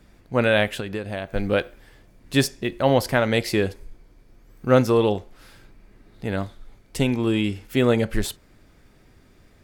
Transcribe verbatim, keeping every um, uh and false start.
when it actually did happen. But just it almost kind of makes you runs a little, you know, tingly feeling up your spine.